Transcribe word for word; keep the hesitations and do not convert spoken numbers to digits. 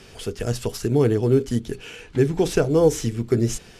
On s'intéresse forcément à l'aéronautique. Mais vous concernant, si vous connaissez